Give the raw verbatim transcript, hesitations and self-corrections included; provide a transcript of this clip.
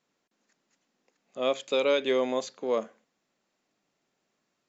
авторадио москва